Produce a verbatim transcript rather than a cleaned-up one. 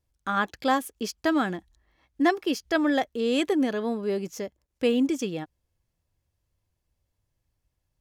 Art class ഇഷ്ടമാണ്; നമുക്ക് ഇഷ്ടമുള്ള ഏത് നിറവും ഉപയോഗിച്ച് പെയിൻറ് ചെയ്യാം.